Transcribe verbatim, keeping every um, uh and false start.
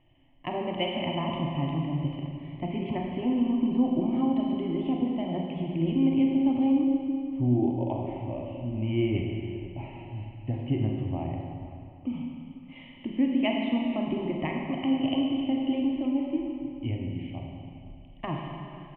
Aber mit welcher Erwartungshaltung denn bitte? Dass sie dich nach zehn Minuten so umhaut, dass du dir sicher bist, dein restliches Leben mit ihr zu verbringen? Puh, oh, nee, das geht mir zu weit. Du fühlst dich also schon von dem Gedanken eingeengt, dich festlegen zu müssen? Irgendwie schon. Ach,